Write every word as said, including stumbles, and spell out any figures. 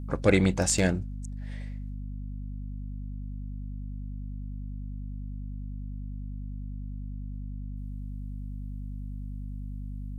por, por imitación.